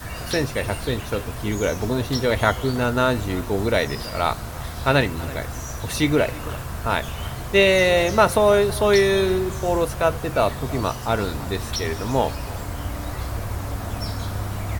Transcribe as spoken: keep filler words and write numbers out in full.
センチかひゃくセンチちょっと切るぐらい、僕の身長がひゃくななじゅうごぐらいでしたから、かなり短いです。腰ぐらい。はい。で、まあそういう、そういうポールを使ってた時もあるんですけれども、